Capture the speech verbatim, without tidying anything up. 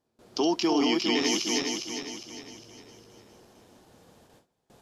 東京雪です。